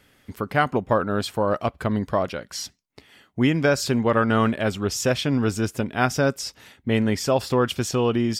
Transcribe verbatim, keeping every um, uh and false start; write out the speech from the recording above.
for capital partners for our upcoming projects. We invest in what are known as recession-resistant assets, mainly self-storage facilities,